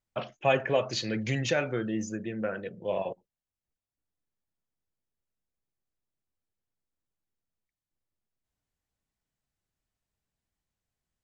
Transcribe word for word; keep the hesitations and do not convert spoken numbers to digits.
Artık Fight Club dışında güncel böyle izlediğim ben hani wow.